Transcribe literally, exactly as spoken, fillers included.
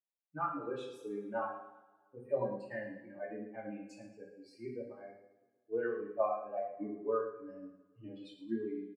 not maliciously, not with ill intent. You know, I didn't have any intent to deceive them. I literally thought that I could do the work and then, you know, just really